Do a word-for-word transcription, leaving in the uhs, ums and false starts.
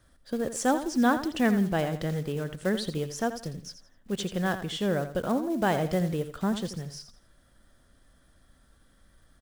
so that self is not determined by identity or diversity of substance, which it cannot be sure of, but only by identity of consciousness.